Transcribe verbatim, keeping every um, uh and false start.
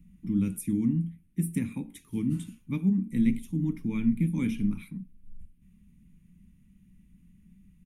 Modulation ist der Hauptgrund, warum Elektromotoren Geräusche machen.